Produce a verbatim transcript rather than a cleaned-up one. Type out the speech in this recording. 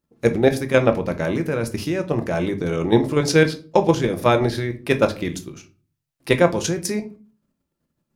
Εμπνεύστηκαν από τα καλύτερα στοιχεία των καλύτερων influencers, όπως η εμφάνιση και τα skills τους. Και κάπως έτσι